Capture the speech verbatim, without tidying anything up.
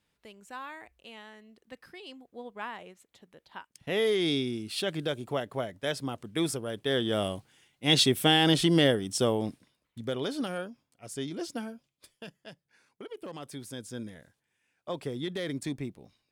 things are, and the cream will rise to the top. Hey, shucky ducky quack quack. That's my producer right there, y'all. And she fine and she married, so you better listen to her. I say you listen to her. Well, let me throw my two cents in there. Okay, you're dating two people.